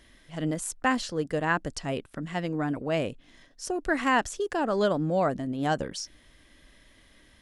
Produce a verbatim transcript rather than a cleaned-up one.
He had an especially good appetite from having run away, so perhaps he got a little more than the others.